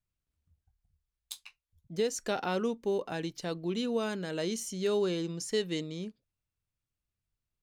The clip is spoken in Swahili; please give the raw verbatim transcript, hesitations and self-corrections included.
Jessica Alupo alichaguliwa na Rais Yoweri Museveni